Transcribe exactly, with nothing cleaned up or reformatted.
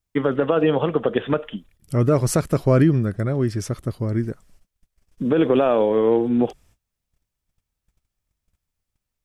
کې بس د بعد یو خلکو په قسمت کې او دا خو سخت خواري هم نه کنه وایي چې سخت خواري ده بالکل او